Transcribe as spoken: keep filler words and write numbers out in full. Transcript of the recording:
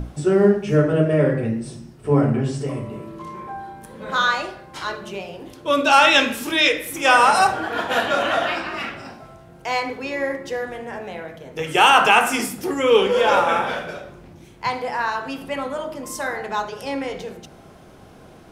Sir, German Americans for understanding. Hi, I'm Jane. And I am Fritz, ja? And we're German Americans. Yeah, that is true, yeah. And uh, we've been a little concerned about the image of